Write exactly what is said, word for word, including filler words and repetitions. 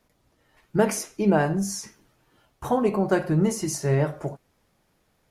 Max Hymans prend les contacts nécessaires pour